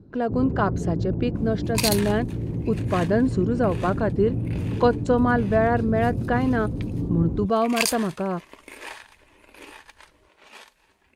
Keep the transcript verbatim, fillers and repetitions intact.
लागून कापसाचें पीक नश्ट जाल्ल्यान उत्पादन सुरू जावपाखातीर कच्चो माल वेळार मेळत काय ना म्हूण दुबाव मारता म्हाका.